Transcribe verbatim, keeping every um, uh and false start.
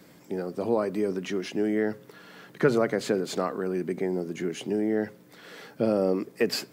You know, the whole idea of the Jewish New Year, because like I said, it's not really the beginning of the Jewish New Year. Um, it's